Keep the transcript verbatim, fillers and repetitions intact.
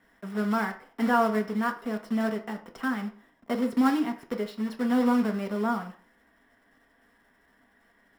of remark, and Oliver did not fail to note it at the time, that his morning expeditions were no longer made alone.